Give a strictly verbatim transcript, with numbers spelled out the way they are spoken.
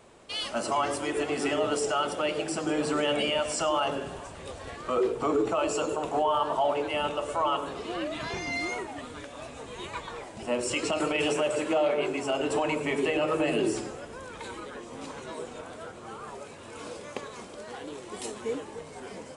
As Heinz Smith, the New Zealander, starts making some moves around the outside. But Bukakosa from Guam holding down the front. They have six hundred metres left to go in these under twenty fifteen hundred metres.